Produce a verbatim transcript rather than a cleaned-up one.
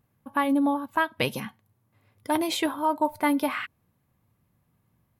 آفرین موفق بگن. دانشجوها گفتن که